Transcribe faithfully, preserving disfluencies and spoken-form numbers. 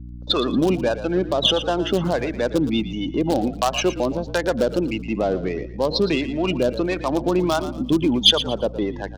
মূল বেতনের পাঁচ শতাংশ হারে বেতন বৃদ্ধি এবং পাঁচশো পঞ্চাশ টাকা বেতন বৃদ্ধি বাড়বে। বছরে মূল বেতনের সমপরিমাণ দুটি উৎসব ভাতা পেয়ে থাকে।